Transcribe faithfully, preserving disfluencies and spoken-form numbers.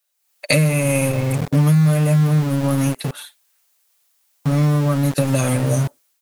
eh, unos muebles muy muy bonitos, muy muy bonitos la verdad.